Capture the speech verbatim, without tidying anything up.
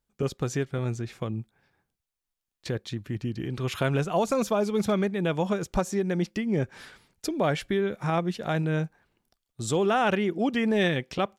Das passiert, wenn man sich von ChatGPT die Intro schreiben lässt. Ausnahmsweise übrigens mal mitten in der Woche. Es passieren nämlich Dinge. Zum Beispiel habe ich eine Solari Udine Club